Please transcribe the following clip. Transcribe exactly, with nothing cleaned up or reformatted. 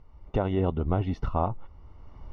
Carrière de magistrat.